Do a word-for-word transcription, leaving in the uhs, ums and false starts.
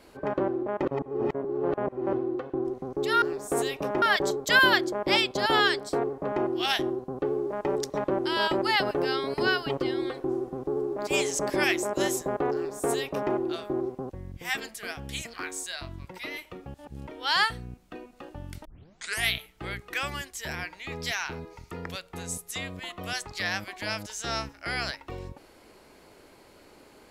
George! Sick. George! George! Hey, George! What? Uh, where we going? What we doing? Jesus Christ, listen. I'm sick of having to repeat myself, okay? What? Great. We're going to our new job, but the stupid bus driver dropped us off early.